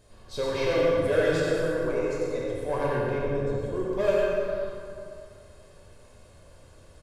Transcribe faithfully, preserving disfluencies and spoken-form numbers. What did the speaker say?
So we're showing various different ways to get to four hundred gigabits of throughput.